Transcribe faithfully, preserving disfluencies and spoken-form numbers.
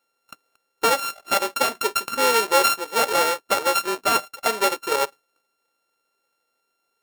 This had attempted to communicate with Hitler, but was rebuffed and ridiculed.